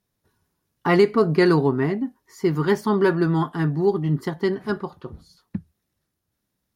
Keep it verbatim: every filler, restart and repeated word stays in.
À l'époque gallo-romaine, c'est vraisemblablement un bourg d'une certaine importance.